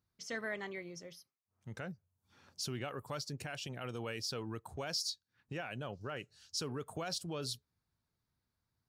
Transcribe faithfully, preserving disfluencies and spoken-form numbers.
server and on your users. Okay. So we got request and caching out of the way. So request, yeah, no, right. So request was